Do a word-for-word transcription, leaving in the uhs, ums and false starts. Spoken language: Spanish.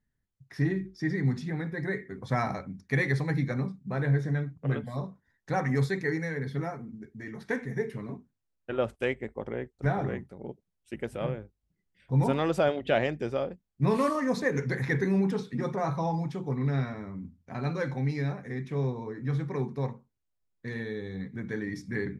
Sí, sí, sí, muchísima gente cree, o sea, cree que son mexicanos, varias veces me han Correcto. comentado. Claro, yo sé que viene de Venezuela, de, de los teques, de hecho, ¿no? De los teques, correcto, Claro. correcto. Uh, sí que sabes. Eso no ¿Cómo? lo sabe mucha gente, ¿sabes? No, no, no, yo sé, es que tengo muchos, yo he trabajado mucho con una, hablando de comida, he hecho, yo soy productor eh, de televisión,